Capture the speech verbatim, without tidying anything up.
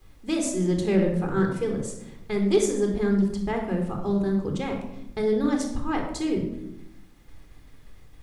This is a turban for Aunt Phyllis, and this is a pound of tobacco for old Uncle Jack, and a nice pipe too.